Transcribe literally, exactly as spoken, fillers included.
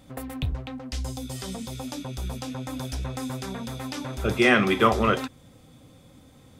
Again, we don't want to